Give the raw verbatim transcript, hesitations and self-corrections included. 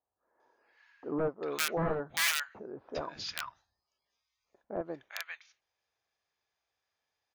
deliver, deliver water, water to the cell. To the cell. I've been